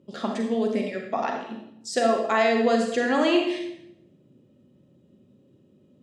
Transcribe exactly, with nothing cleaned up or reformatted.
comfortable within your body. So I was journaling